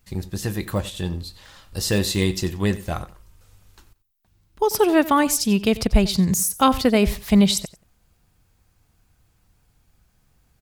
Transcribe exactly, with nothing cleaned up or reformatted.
specific questions associated with that. What sort of advice do you give to patients after they've finished